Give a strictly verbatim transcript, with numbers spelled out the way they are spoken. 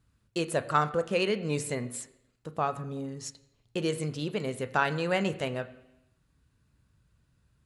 It's a complicated nuisance, the father mused. It isn't even as if I knew anything of...